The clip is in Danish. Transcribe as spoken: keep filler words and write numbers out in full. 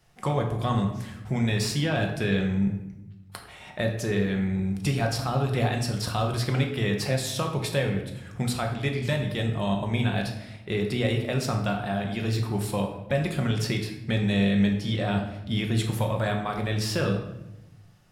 går i programmet. Hun øh, siger, at, øh, at øh, det her tredive, det her antal tredive, det skal man ikke øh, tage så bogstaveligt. Hun trækker lidt i land igen og, og mener, at øh, det er ikke alle sammen, der er i risiko for bandekriminalitet, men, øh, men de er i risiko for at være marginaliseret